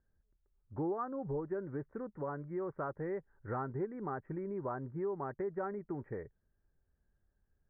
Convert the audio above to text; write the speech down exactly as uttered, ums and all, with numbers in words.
ગોવાનું ભોજન વિસ્તૃત વાનગીઓ સાથે રાંધેલી માછલીની વાનગીઓ માટે જાણીતું છે.